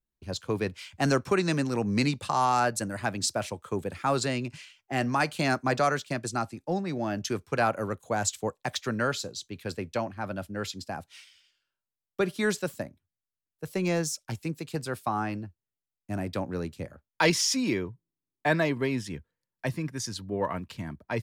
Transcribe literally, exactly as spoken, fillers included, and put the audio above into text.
has COVID, and they're putting them in little mini pods, and they're having special COVID housing. And my camp, my daughter's camp is not the only one to have put out a request for extra nurses because they don't have enough nursing staff. But here's the thing. The thing is, I think the kids are fine, and I don't really care. I see you, and I raise you. I think this is war on camp. I